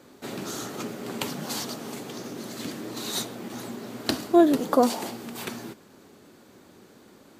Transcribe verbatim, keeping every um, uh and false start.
What did we go?